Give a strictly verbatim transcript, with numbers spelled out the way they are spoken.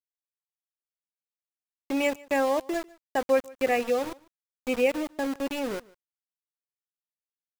Тюменская область, Тобольский район, деревня Тамбурины.